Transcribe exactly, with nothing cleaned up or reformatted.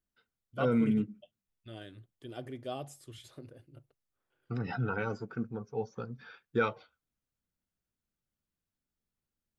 Vaporisieren. Ähm, Nein, den Aggregatzustand ändern. ja, naja, so könnte man es auch sagen. Ja,